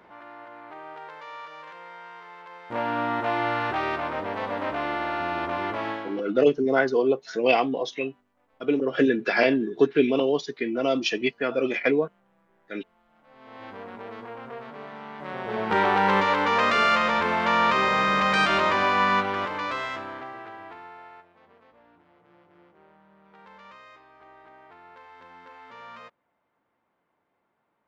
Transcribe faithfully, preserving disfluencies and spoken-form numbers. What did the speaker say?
لدرجه ان انا عايز اقول لك في ثانويه عامه اصلا، قبل ما اروح الامتحان من كتر ما انا واثق ان انا مش هجيب فيها درجه حلوه، كان